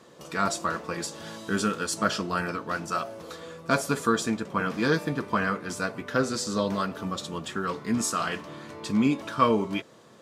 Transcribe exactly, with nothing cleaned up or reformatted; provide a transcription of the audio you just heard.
gas fireplace, there's a, a special liner that runs up. That's the first thing to point out. The other thing to point out is that because this is all non-combustible material inside, to meet code, we